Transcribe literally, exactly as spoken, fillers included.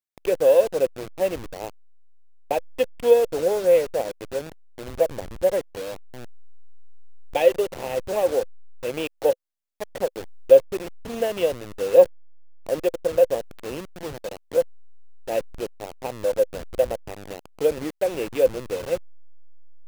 께서 보내주신 사연입니다. 맛집주의 동호회에서 알게 된 인간 남자가 있어요. 음. 말도 잘 통하고 재미있고 착하고 며칠이 신남이었는데요. 언제부턴가 저한테 개인 부분 하더라고요. 날씨 좋다, 밥 먹었냐, 드라마 봤냐, 그런 일상 얘기였는데